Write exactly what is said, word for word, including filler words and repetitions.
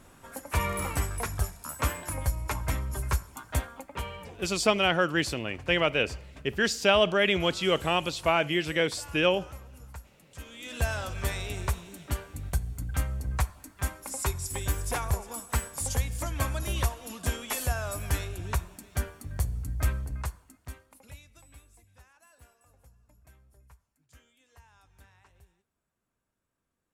This is something I heard recently. Think about this. If you're celebrating what you accomplished five years ago still, do you love me? Six feet tall, straight from Romany, oh, do you love me? Play the music that I love. Do you love me?